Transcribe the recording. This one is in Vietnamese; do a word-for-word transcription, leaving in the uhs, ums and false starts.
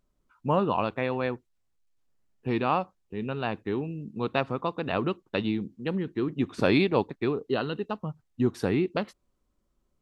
mới gọi là ca o lờ. Thì đó, thì nên là kiểu người ta phải có cái đạo đức, tại vì giống như kiểu dược sĩ đồ cái kiểu, dạ lên TikTok mà, dược sĩ bác